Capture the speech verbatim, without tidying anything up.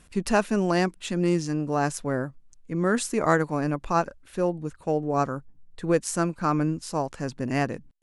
To toughen lamp chimneys and glassware, immerse the article in a pot filled with cold water, to which some common salt has been added.